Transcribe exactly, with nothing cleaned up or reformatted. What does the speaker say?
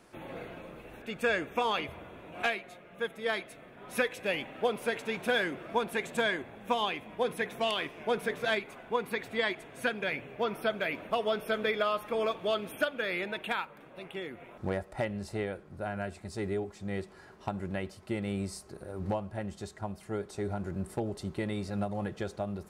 fifty-two, five, eight, fifty-eight, sixty, one sixty-two, one sixty-two, five, one sixty-five, one sixty-eight, one sixty-eight, seventy, one seventy, at one seventy, last call at one seventy in the cap. Thank you. We have pens here, and as you can see, the auctioneers, one hundred eighty guineas. Uh, one pen's just come through at two hundred forty guineas, another one at just under